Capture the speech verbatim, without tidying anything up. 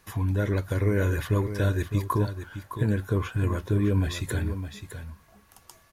fundar la carrera de flauta de pico en el Conservatorio Mexicano.